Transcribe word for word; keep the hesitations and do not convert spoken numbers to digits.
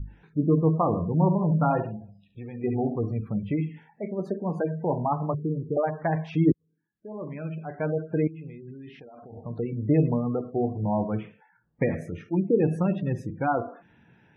do que eu estou falando. Uma vantagem de vender roupas infantis é que você consegue formar uma clientela cativa. Pelo menos a cada três meses existirá, portanto, aí demanda por novas peças. O interessante nesse caso